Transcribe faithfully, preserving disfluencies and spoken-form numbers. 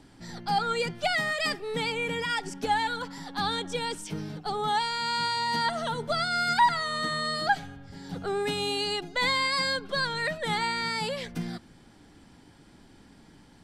Oh, you could have made it all just go. Oh, just whoa, whoa. Remember